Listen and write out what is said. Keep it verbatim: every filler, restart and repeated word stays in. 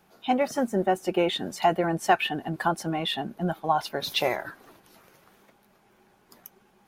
Henderson's investigations had their inception and consummation in the philosopher's chair.